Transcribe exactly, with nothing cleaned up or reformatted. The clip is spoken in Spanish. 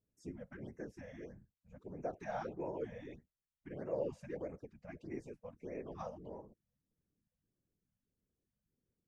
Si me permites eh, recomendarte algo, eh, primero sería bueno que te tranquilices porque enojado no.